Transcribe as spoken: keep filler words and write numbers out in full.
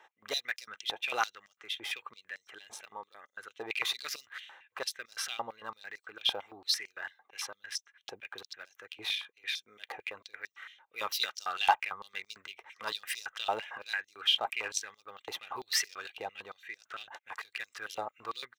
gyermekemet is, a családomat is, és sok mindent jelent számomra ez a tevékenység. Azon kezdtem el számolni, nem olyan rég, hogy lassan húsz éve teszem ezt, többek között veletek is, és meghökkentő, hogy olyan fiatal lelkem van, még mindig nagyon fiatal rádiósnak érzem magamat, és már húsz éve vagyok ilyen nagyon fiatal, meghökkentő ez a dolog.